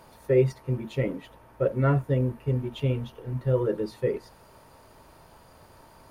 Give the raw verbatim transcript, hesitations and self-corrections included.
Faced can be changed, but nothing can be changed until it is faced.